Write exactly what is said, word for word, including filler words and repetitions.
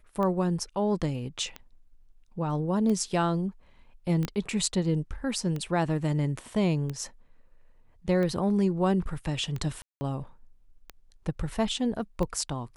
for one's old age. While one is young and interested in persons rather than in things, there is only one profession to follow, the profession of bookstalk.